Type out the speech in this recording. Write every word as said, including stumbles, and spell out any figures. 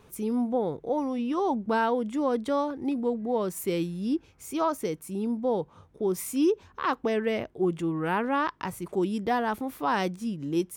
tí ń bọ̀. Oòrùn yóò gba ojú ọjọ́ ní gbogbo ọ̀sẹ̀ yìí sí ọ̀sẹ̀ tí ń bọ̀. Kò sí àpẹẹrẹ òjò rárá. Àsìkò yìí dára fún fàájì létí.